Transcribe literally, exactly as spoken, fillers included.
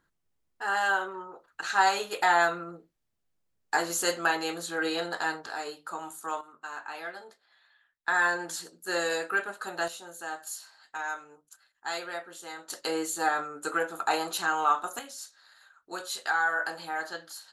Um, hi, um, as you said, my name is Lorraine and I come from uh, Ireland. And the group of conditions that um, I represent is um, the group of ion channelopathies, which are inherited